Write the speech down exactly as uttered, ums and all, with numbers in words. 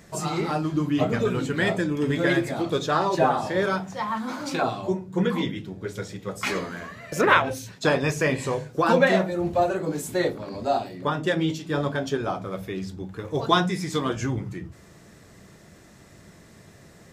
Sì. A Ludovica, a Ludovica velocemente. Ludovica, Ludovica, innanzitutto ciao, ciao. Buonasera. Ciao. Ciao. Com come vivi tu questa situazione? Cioè, nel senso, quanti... Com'è avere un padre come Stefano, dai? Quanti amici ti hanno cancellato da Facebook? O quanti si sono aggiunti?